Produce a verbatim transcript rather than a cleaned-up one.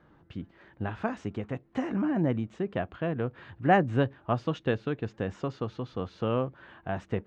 Puis l'affaire, c'est qu'elle était tellement analytique après, là. Vlad disait, ah, ça, j'étais sûr que c'était ça, ça, ça, ça, ça. Euh, c'était